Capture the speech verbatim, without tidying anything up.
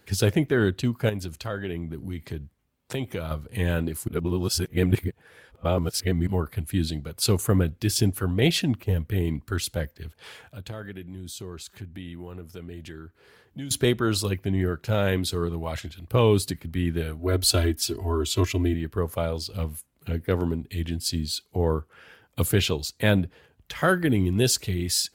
Because I think there are two kinds of targeting that we could think of, and if we have a illicit bomb, it's going to be more confusing. But so from a disinformation campaign perspective, a targeted news source could be one of the major newspapers like the New York Times or the Washington Post. It could be the websites or social media profiles of uh, government agencies or officials. And targeting in this case